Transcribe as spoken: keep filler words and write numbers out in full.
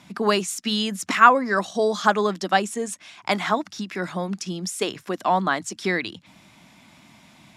Take away speeds, power your whole huddle of devices, and help keep your home team safe with online security.